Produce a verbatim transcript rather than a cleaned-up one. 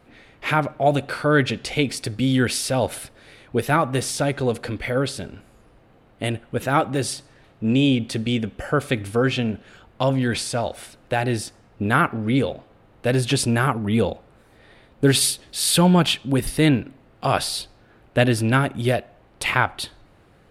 Have all the courage it takes to be yourself without this cycle of comparison and without this need to be the perfect version of yourself. That is not real. That is just not real. There's so much within us that is not yet tapped